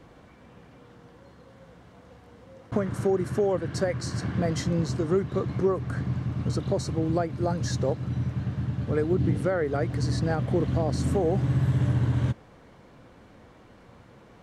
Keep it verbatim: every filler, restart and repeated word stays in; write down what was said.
Point forty-four of the text mentions the Rupert Brook as a possible late lunch stop. Well, it would be very late because it's now quarter past four.